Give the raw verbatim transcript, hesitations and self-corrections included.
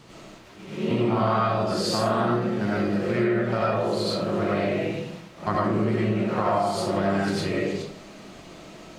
Meanwhile, the sun and the clear petals of the ray are moving across the landscape.